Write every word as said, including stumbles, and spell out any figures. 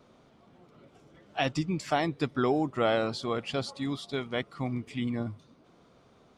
I didn't find the blow dryer, so I just used a vacuum cleaner.